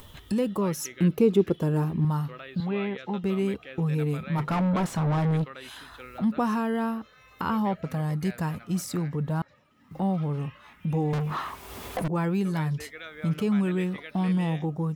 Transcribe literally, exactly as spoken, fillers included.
Lagos nke jupụtara ma nwee obere ohere maka mgbasawanye, mpaghara a họpụtara dịka isi obodo ọhụrụ bụ Gwariland, nke nwere ọnụọgụgụ